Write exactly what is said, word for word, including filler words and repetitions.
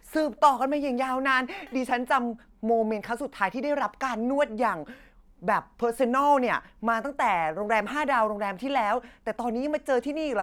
สืบต่อกันมาอย่างยาวนานดิฉันจำโมเมนต์ครั้งสุดท้ายที่ได้รับการนวดอย่างแบบ personal เนี่ยมาตั้งแต่โรงแรมห้าดาวโรงแรมที่แล้วแต่ตอนนี้มาเจอที่นี่